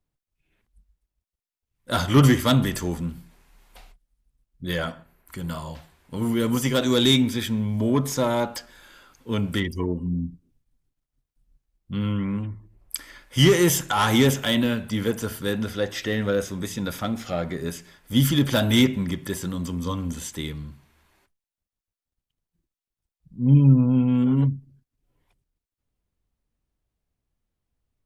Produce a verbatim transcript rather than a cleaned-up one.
Ach, Ludwig van Beethoven. Ja, genau. Und da muss ich gerade überlegen zwischen Mozart und Beethoven. Hm. Hier ist, ah, hier ist eine, die wird, sie- werden Sie vielleicht stellen, weil das so ein bisschen eine Fangfrage ist. Wie viele Planeten gibt es in unserem Sonnensystem? Hm.